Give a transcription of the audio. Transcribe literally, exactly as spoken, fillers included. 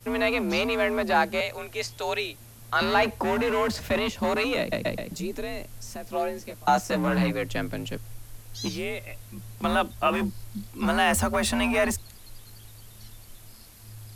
के main event में जाके उनकी story unlike Cody Rhodes finish हो रही है, जीत रहे हैं सेथ रॉलिंस के पास से वर्ल्ड हेवीवेट चैंपियनशिप। ये मतलब अभी मतलब ऐसा क्वेश्चन है कि यार